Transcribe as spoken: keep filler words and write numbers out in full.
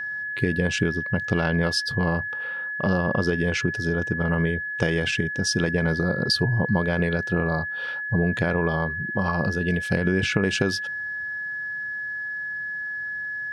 kiegyensúlyozott megtalálni azt, ha az egyensúlyt az életében, ami teljessé teszi, legyen ez a szó a magánéletről, a, a munkáról, a, a, az egyéni fejlődésről, és ez